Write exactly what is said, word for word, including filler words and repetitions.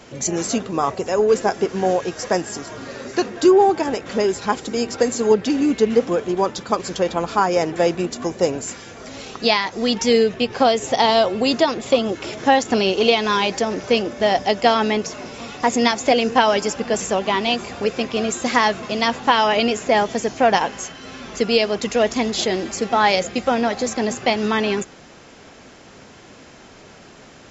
in the supermarket, they're always that bit more expensive. But do organic clothes have to be expensive, or do you deliberately want to concentrate on high-end, very beautiful things? Yeah, we do, because uh, we don't think, personally, Ilya and I don't think that a garment has enough selling power just because it's organic. We think it needs to have enough power in itself as a product to be able to draw attention to buyers. People are not just going to spend money on